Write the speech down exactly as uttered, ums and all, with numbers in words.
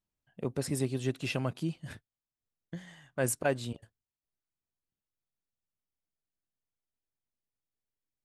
Eu pesquisei aqui do jeito que chama aqui, mas espadinha.